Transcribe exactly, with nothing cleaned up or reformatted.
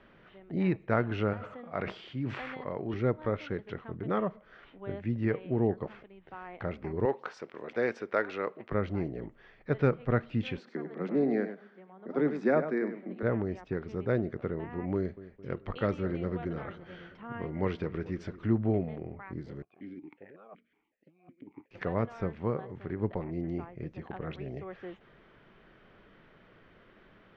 и также архив уже прошедших вебинаров в виде уроков. Каждый урок сопровождается также упражнением. Это практические упражнения, которые взяты прямо из тех заданий, которые мы показывали на вебинарах. Вы можете обратиться к любому из вебинаров и практиковаться в, в выполнении этих упражнений.